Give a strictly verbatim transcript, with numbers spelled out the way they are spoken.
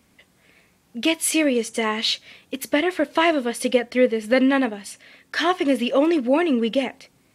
Get serious, Dash. It's better for five of us to get through this than none of us. Coughing is the only warning we get.